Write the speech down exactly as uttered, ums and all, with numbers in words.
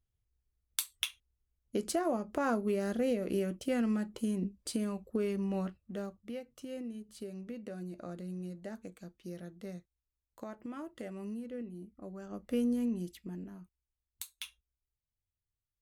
I cawa apar wiye aryo i otyeno matin ceng okwe mot dok byek tye ni ceng bidonyo i ot i nge dakika pyera adek. Kot ma otemo ngido ni oweko pinye ngic manok.